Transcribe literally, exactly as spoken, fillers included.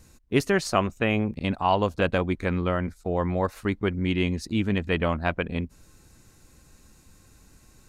Is there something in all of that that we can learn for more frequent meetings, even if they don't happen in